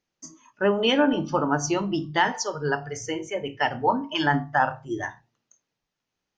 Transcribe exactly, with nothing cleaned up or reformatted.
reunieron información vital sobre la presencia de carbón en la Antártida.